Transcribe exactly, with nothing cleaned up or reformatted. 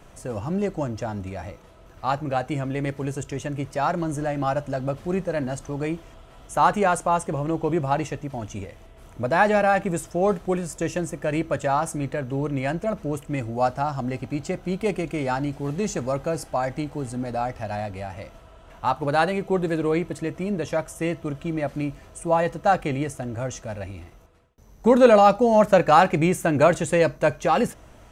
से हमले को अंजाम दिया है। आत्मघाती हमले में पुलिस स्टेशन की चार मंजिला इमारत लगभग पूरी तरह नष्ट हो गई, साथ ही आसपास के भवनों को भी भारी क्षति पहुंची है। बताया जा रहा है कि विस्फोट पुलिस स्टेशन से करीब पचास मीटर दूर नियंत्रण पोस्ट में हुआ था। हमले के पीछे पीकेके के यानी कुर्दिश वर्कर्स पार्टी को जिम्मेदार ठहराया गया है। आपको बता दें कि कुर्द विद्रोही पिछले तीन दशक से तुर्की में अपनी स्वायत्तता के लिए संघर्ष कर रहे हैं। कुर्द लड़ाकों और सरकार के बीच संघर्ष से अब तक चालीस